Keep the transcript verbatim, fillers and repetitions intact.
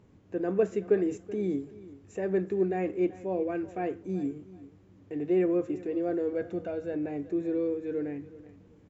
the number sequence is T seven two nine eight four one five E and the date of birth is twenty one November two thousand and nine two zero zero nine